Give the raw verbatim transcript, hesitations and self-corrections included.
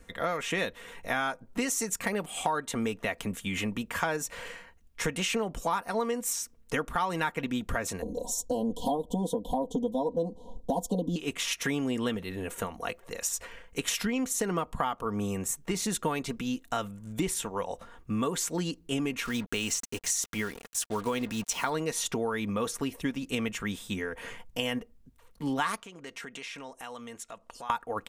Like, oh, shit. Uh, this, it's kind of hard to make that confusion because traditional plot elements, they're probably not going to be present in this. And characters or character development, that's going to be extremely limited in a film like this. Extreme cinema proper means this is going to be a visceral, mostly imagery-based experience. We're going to be telling a story mostly through the imagery here, and lacking the traditional elements of plot or